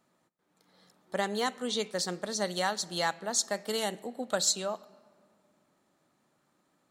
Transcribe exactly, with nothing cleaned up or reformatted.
Premiar projectes empresarials viables que creen ocupació